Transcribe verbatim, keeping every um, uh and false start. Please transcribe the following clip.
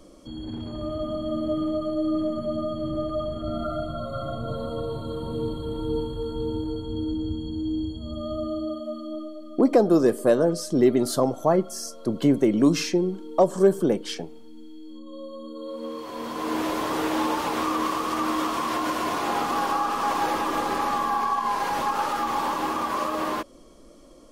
We can do the feathers leaving some whites to give the illusion of reflection.